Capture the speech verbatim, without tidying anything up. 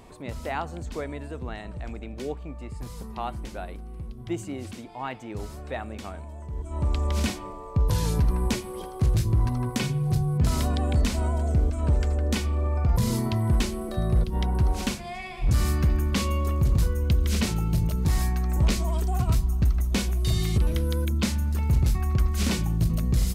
It's me a thousand square metres of land and within walking distance to Parsley Bay, this is the ideal family home.